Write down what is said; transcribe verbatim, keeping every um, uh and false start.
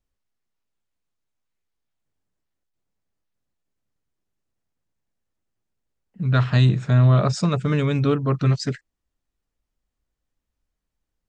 ده حقيقي فعلا. هو اصلا افلام اليومين دول برضو نفس